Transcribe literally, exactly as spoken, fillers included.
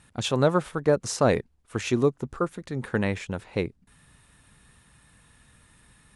I shall never forget the sight, for she looked the perfect incarnation of hate.